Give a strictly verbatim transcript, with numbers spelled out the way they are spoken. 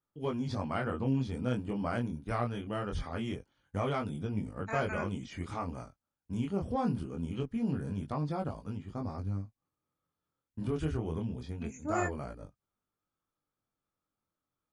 如果你想买点东西，那你就买你家那边的茶叶，然后让你的女儿代表你去看看。你一个患者，你一个病人，你当家长的，你去干嘛去啊？你说这是我的母亲给你带过来的。